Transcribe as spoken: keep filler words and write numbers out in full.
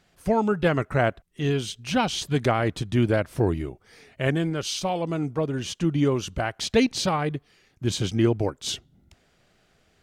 former Democrat, is just the guy to do that for you. And in the Solomon Brothers Studios back stateside, this is Neal Boortz.